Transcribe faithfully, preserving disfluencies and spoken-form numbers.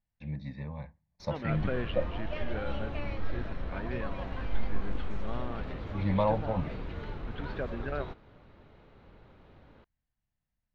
Je me disais, ouais, ça Non, mais fait une. après, j'ai j'ai pu euh, m'administrer, ça peut arriver, hein. On est tous des êtres humains, et J'ai mal justement, entendu. on peut tous faire des erreurs.